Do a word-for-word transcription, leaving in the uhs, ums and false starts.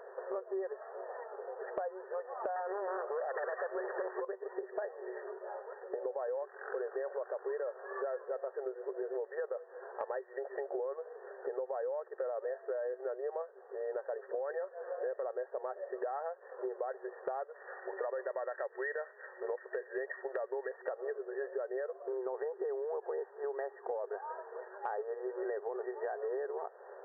fronteiras. Os países onde está, a cada capoeira está em cinquenta e seis países. Em Nova York, por exemplo, a capoeira já está sendo desenvolvida há mais de vinte e cinco anos. Em Nova York, pela mestra Edna Lima, e na Califórnia, né, pela mestra Márcia Cigarra, e em vários estados. O trabalho da, da capoeira, do nosso presidente, fundador, mestre Camisa, do Rio de Janeiro. Em noventa e um eu conheci o mestre Cobra. Aí ele me levou no Rio de Janeiro.